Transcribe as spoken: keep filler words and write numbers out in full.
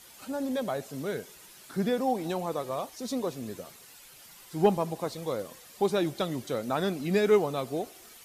하나님의 말씀을 그대로 인용하다가 쓰신 것입니다. 두 번 반복하신 거예요. 호세아 육 장 육 절 나는 인애를 원하고